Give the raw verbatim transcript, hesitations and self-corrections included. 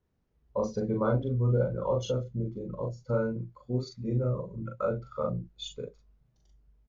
Aus der Gemeinde wurde eine Ortschaft mit den Ortsteilen Groß Lehna und Alt Ranstedt.